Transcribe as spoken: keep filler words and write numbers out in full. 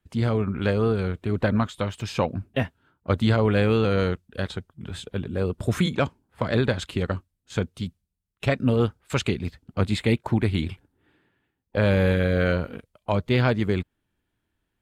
de har jo lavet, det er jo Danmarks største sogn. Ja. Og de har jo lavet, øh, altså, lavet profiler for alle deres kirker, så de kan noget forskelligt, og de skal ikke kunne det hele. Øh, og det har de vel